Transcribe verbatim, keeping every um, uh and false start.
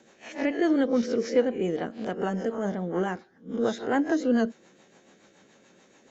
Es tracta d'una construcció de pedra, de planta quadrangular, dues plantes i una